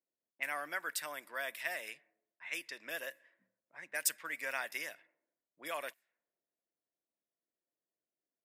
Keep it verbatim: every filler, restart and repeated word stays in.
And I remember telling Greg, hey, I hate to admit it, I think that's a pretty good idea. We ought to